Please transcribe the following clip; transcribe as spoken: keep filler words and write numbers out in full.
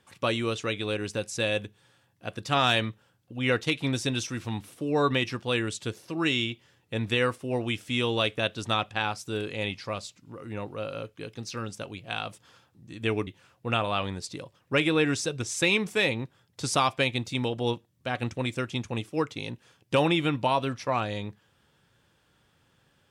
by U S regulators that said at the time, we are taking this industry from four major players to three, and therefore we feel like that does not pass the antitrust, you know, uh, concerns that we have. There would be, we're not allowing this deal. Regulators said the same thing to SoftBank and T-Mobile back in twenty thirteen, twenty fourteen. Don't even bother trying.